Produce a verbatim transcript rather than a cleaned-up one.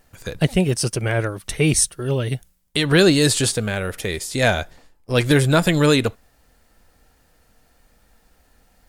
with it. I think it's just a matter of taste, really. It really is just a matter of taste, yeah. Like, there's nothing really to